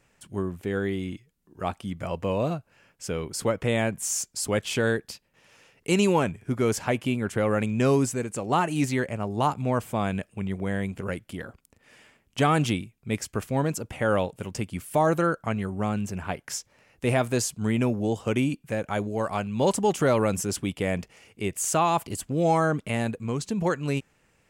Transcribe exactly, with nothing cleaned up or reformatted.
were very Rocky Balboa. So sweatpants, sweatshirt. Anyone who goes hiking or trail running knows that it's a lot easier and a lot more fun when you're wearing the right gear. Janji makes performance apparel that'll take you farther on your runs and hikes. They have this merino wool hoodie that I wore on multiple trail runs this weekend. It's soft, it's warm, and most importantly,